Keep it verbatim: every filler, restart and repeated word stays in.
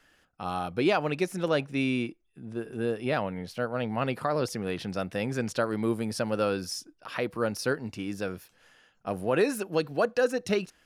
Uh, but yeah, when it gets into like the, the, the, yeah, when you start running Monte Carlo simulations on things and start removing some of those hyper uncertainties of, of what is like, what does it take